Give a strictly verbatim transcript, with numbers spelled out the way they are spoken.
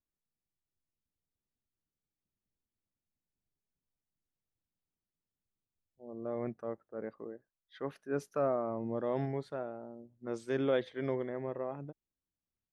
والله وانت اكتر يا اخويا. شفت يا اسطى مروان موسى نزل له عشرين اغنية مرة واحدة؟